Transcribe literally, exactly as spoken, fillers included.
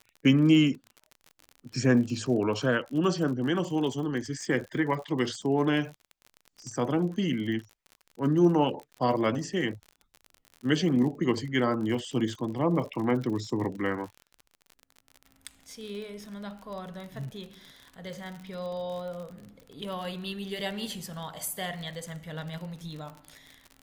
Quindi ti senti solo, cioè uno si sente meno solo, secondo me, se si è tre quattro persone, si sta tranquilli, ognuno parla di sé. Invece in gruppi così grandi io sto riscontrando attualmente questo problema. Sì, sono d'accordo. Infatti, ad esempio, io i miei migliori amici sono esterni, ad esempio, alla mia comitiva.